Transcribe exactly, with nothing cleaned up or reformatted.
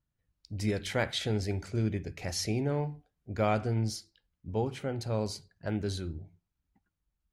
The attractions included a casino, gardens, boat rentals and the zoo.